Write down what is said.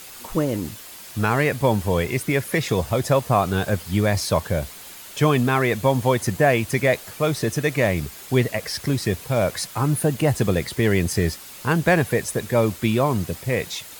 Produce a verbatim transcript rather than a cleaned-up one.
Quinn. Marriott Bonvoy is the official hotel partner of U S Soccer. Join Marriott Bonvoy today to get closer to the game with exclusive perks, unforgettable experiences, and benefits that go beyond the pitch.